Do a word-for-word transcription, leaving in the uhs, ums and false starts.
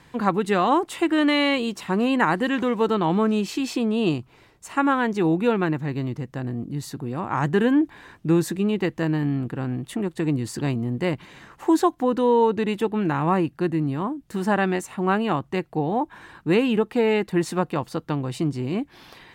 가보죠. 최근에 이 장애인 아들을 돌보던 어머니 시신이 사망한 지 오 개월 만에 발견이 됐다는 뉴스고요. 아들은 노숙인이 됐다는 그런 충격적인 뉴스가 있는데 후속 보도들이 조금 나와 있거든요. 두 사람의 상황이 어땠고 왜 이렇게 될 수밖에 없었던 것인지.